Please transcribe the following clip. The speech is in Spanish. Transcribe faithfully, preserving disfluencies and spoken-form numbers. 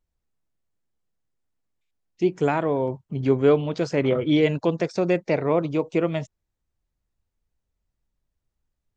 Sí, claro, yo veo mucho serie y en contexto de terror yo quiero mencionar